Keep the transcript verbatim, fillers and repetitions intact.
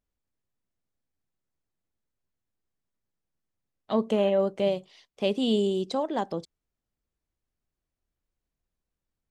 Ok, ok. Thế thì chốt là tổ